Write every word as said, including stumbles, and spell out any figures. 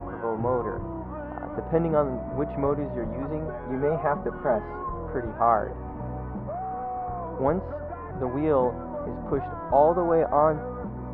motor. Uh, depending on which motors you're using, you may have to press pretty hard. Once the wheel is pushed all the way on